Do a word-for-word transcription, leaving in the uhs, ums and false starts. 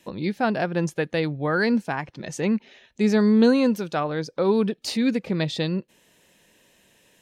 You found evidence that they were in fact missing. These are millions of dollars owed to the commission.